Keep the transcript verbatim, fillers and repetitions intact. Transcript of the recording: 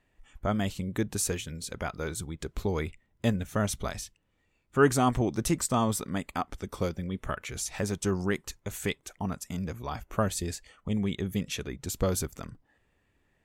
by making good decisions about those we deploy in the first place. For example, the textiles that make up the clothing we purchase has a direct effect on its end-of-life process when we eventually dispose of them.